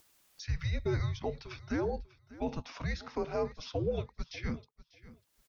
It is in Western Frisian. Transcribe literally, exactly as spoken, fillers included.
Sy wie by ús om te fertellen wat it Frysk foar har persoanlik betsjut.